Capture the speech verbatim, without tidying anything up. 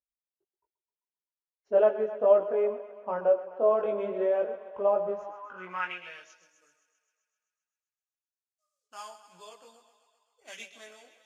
Select this third frame and the third image layer, close this remaining layers. Now go to edit menu